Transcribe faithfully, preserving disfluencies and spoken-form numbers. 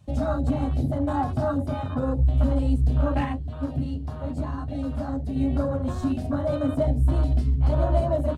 Tone jackets and my toes that broke. Please go back, repeat. The job ain't done till you go in the sheets. My name is M C, and your name is